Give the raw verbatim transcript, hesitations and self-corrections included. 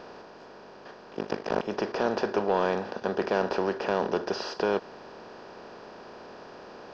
He, deca he decanted the wine and began to recount the disturbing